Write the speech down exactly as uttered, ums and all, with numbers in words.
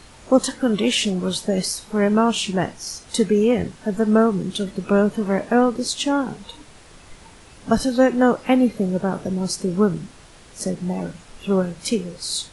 What a condition was this for a marchioness to be in at the moment of the birth of her eldest child! "But I don't know anything about the nasty woman," said Mary through her tears.